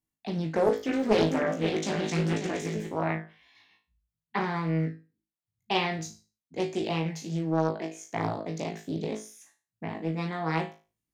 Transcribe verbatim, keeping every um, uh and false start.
and you go through labor, which I told you before, um, and at the end you will expel a dead fetus rather than a live